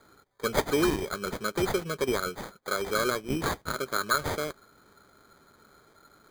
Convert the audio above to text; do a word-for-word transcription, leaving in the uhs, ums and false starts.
construir amb els mateixos materials, rajola, guix, argamassa,